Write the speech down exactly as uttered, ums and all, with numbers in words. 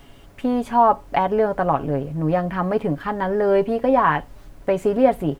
พี่ชอบแอดเรื่องตลอดเลยหนูยังทำไม่ถึงขั้นนั้นเลยพี่ก็อย่าไปซีเรียสสิ